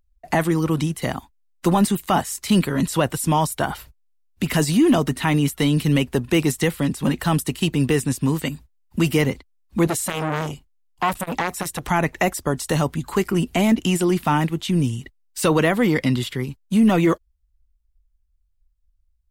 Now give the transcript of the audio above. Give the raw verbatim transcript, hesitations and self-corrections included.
every little detail. The ones who fuss, tinker, and sweat the small stuff. Because you know the tiniest thing can make the biggest difference when it comes to keeping business moving. We get it. We're the same way. Offering access to product experts to help you quickly and easily find what you need. So whatever your industry, you know you're